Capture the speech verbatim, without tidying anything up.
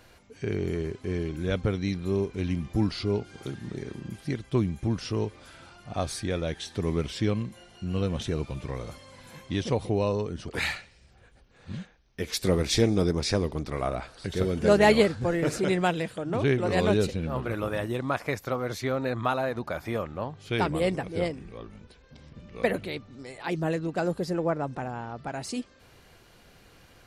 eh, eh, le ha perdido el impulso, eh, un cierto impulso hacia la extroversión no demasiado controlada. Y eso ha jugado en su contra. Extroversión no demasiado controlada. Lo de ayer, por ir, sin ir más lejos, ¿no? Sí, lo de anoche. Ayer, no, hombre, lo de ayer más que extroversión es mala educación, ¿no? Sí, también, también. Igualmente, igualmente. Pero que hay maleducados que se lo guardan para, para sí.